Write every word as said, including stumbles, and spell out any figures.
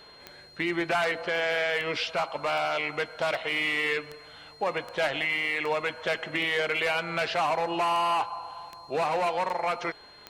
في بدايته يستقبل بالترحيب وبالتهليل وبالتكبير، لأن شهر الله وهو غرة